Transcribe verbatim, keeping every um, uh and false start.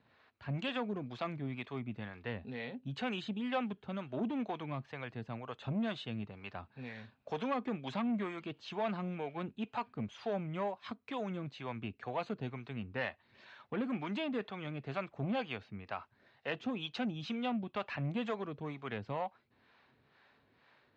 단계적으로 무상교육이 도입이 되는데 네. 이천이십일 년부터는 모든 고등학생을 대상으로 전면 시행이 됩니다. 네. 고등학교 무상교육의 지원 항목은 입학금, 수업료, 학교 운영 지원비, 교과서 대금 등인데 원래 그 문재인 대통령의 대선 공약이었습니다. 애초 이천이십 년부터 단계적으로 도입을 해서